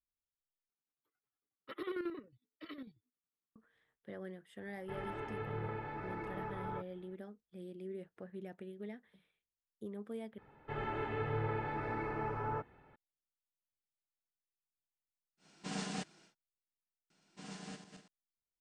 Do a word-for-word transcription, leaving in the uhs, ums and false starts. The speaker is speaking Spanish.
Pero bueno, yo no la había visto y cuando me entró las ganas de leer el libro, leí el libro y después vi la película y no podía creer.